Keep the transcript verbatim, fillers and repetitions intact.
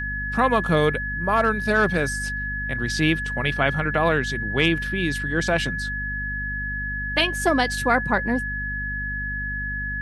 promo code ModernTherapists, and receive twenty-five hundred dollars in waived fees for your sessions. Thanks so much to our partners.